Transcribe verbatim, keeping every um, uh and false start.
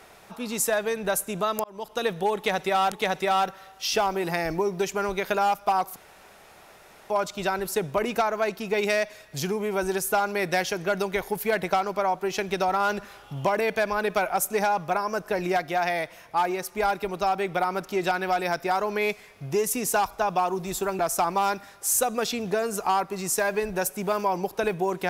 P G seven, दस्ती बम और मुख्तलिफ बोर के हथियार के हथियार शामिल हैं। मुल्क दुश्मनों के खिलाफ पाक फौज की जानिब से बड़ी कार्रवाई की गई है। जनूबी वजीरिस्तान में दहशतगर्दों के खुफिया ठिकानों पर ऑपरेशन के दौरान बड़े पैमाने पर असलहा बरामद कर लिया गया है। आई एस पी आर के मुताबिक बरामद किए जाने वाले हथियारों में देसी साख्ता बारूदी सुरंग का सामान, सब machine guns, R P G seven, दस्ती बम और मुख्तलिफ बोर के